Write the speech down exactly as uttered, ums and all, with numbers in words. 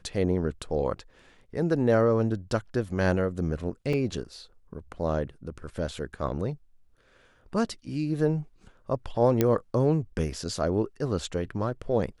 obtaining retort in the narrow and deductive manner of the Middle Ages, replied the professor calmly. But even upon your own basis I will illustrate my point.